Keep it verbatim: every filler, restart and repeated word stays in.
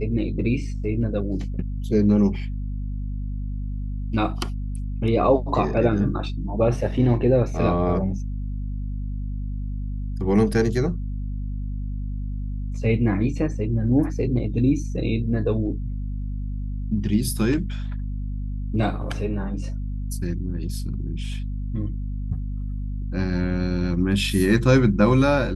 سيدنا إدريس، سيدنا داوود. سيدنا نوح. لا، هي أوقع فعلا عشان موضوع السفينة وكده، بس لا هو اه. مش- طب قولهم تاني كده. سيدنا عيسى، سيدنا نوح، سيدنا إدريس، سيدنا داوود. إدريس طيب. لا، هو سيدنا عيسى. سيدنا عيسى ماشي. مم. آه ماشي، ايه طيب الدولة